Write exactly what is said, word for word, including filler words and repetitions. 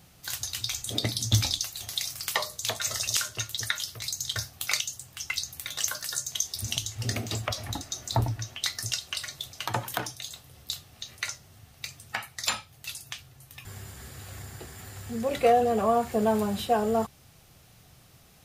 bulkeedana waa kana ma sha Allah.